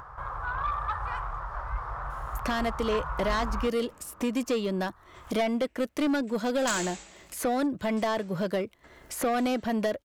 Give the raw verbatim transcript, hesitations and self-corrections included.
സ്ഥാനത്തിലെ രാജ്ഗിറിൽ സ്ഥിതി ചെയ്യുന്ന രണ്ട് കൃത്രിമ ഗുഹകളാണ് സോൻ ഭണ്ഡാർ ഗുഹകൾ, സോനെ ഭന്ദർ